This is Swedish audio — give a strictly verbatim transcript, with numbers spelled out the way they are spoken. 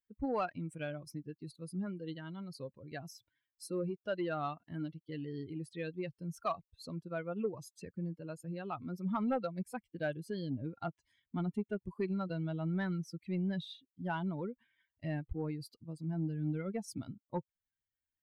på inför det här avsnittet just vad som händer i hjärnan och så på orgasm, så hittade jag en artikel i Illustrerad vetenskap som tyvärr var låst så jag kunde inte läsa hela, men som handlade om exakt det där du säger nu, att man har tittat på skillnaden mellan mäns och kvinnors hjärnor eh, på just vad som händer under orgasmen. Och